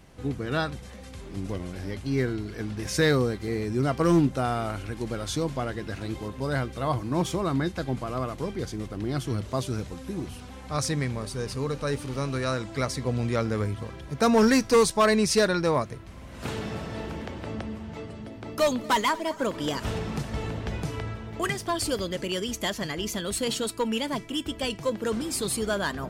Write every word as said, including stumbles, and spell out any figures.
recuperar. Y bueno, desde aquí el, el deseo de que de una pronta recuperación para que te reincorpores al trabajo, no solamente con palabra propia, sino también a sus espacios deportivos. Así mismo, de seguro está disfrutando ya del Clásico Mundial de Béisbol. Estamos listos para iniciar el debate. Con palabra propia. Un espacio donde periodistas analizan los hechos con mirada crítica y compromiso ciudadano.